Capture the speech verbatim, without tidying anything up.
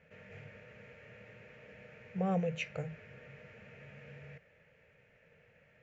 мамочка